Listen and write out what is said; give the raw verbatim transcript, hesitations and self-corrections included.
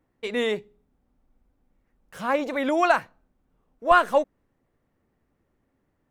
ดีใครจะไปรู้ล่ะว่าเขา